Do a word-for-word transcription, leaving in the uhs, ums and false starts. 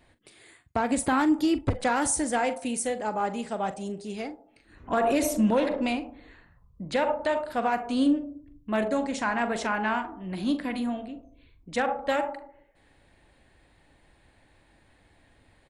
पाकिस्तान की पचास से ज़ायद फीसद आबादी ख़वातीन की है और इस मुल्क में जब तक ख़वातीन मर्दों के शाना बशाना नहीं खड़ी होंगी, जब तक